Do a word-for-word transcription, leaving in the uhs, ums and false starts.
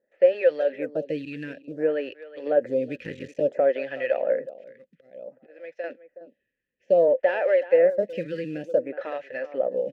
say you're luxury, but that you're not really luxury because you're still charging one hundred dollars. Does it make sense? So that right there can really mess up your confidence level.